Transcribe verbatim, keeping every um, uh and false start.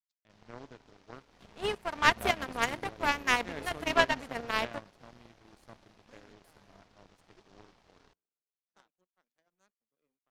И информация на младите, која е најбитна, треба да биде најпред.